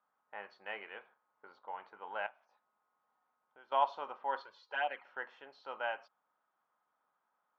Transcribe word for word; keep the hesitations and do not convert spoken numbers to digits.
and it's negative because it's going to the left. There's also the force of static friction, so that's